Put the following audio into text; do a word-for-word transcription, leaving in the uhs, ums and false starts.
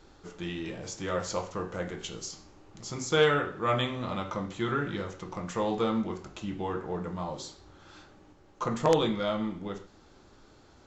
the S D R software packages. Since they're running on a computer, you have to control them with the keyboard or the mouse. Controlling them with